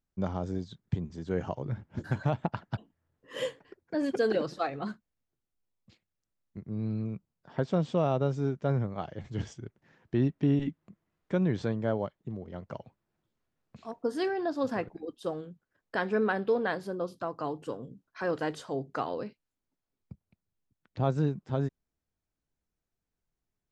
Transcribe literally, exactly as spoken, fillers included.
那他是品质最好的。那是真的有帅吗？嗯，还算帅啊，但是但是很矮，就是比比跟女生应该完一模一样高。哦，可是因为那时候才国中，感觉蛮多男生都是到高中还有在抽高诶。他是他是